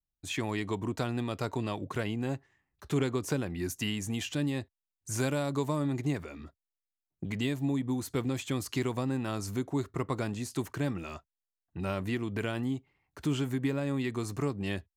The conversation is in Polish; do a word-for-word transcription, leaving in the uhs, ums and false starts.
się o jego brutalnym ataku na Ukrainę, którego celem jest jej zniszczenie, zareagowałem gniewem. Gniew mój był z pewnością skierowany na zwykłych propagandzistów Kremla, na wielu drani, którzy wybielają jego zbrodnie,